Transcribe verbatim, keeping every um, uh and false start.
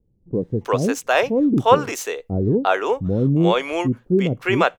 প্ৰচেষ্টাই ফল দিছে আৰু মই মোৰ পিতৃ-মাতৃ